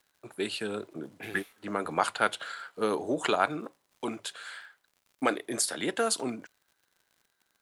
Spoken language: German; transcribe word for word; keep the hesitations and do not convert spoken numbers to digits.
irgendwelche Bilder, die man gemacht hat, äh, hochladen und man installiert das und